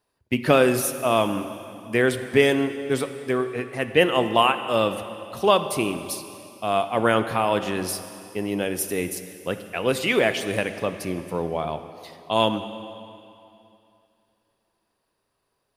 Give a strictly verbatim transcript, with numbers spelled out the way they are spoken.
because um, there's been there's there had been a lot of club teams uh, around colleges in the United States. Like L S U actually had a club team for a while. Um,